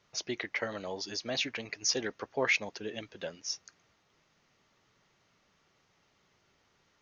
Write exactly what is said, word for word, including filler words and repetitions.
Loudspeaker terminals is measured and considered proportional to the impedance.